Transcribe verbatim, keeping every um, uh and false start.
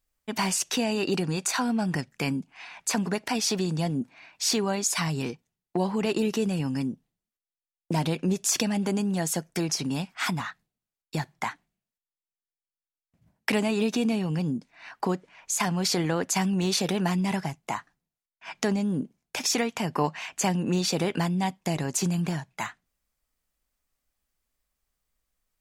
바스키아의 이름이 처음 언급된 천구백팔십이 년 시월 사일 워홀의 일기 내용은 나를 미치게 만드는 녀석들 중에 하나였다. 그러나 일기 내용은 곧 사무실로 장 미셸을 만나러 갔다. 또는 택시를 타고 장 미셸을 만났다로 진행되었다.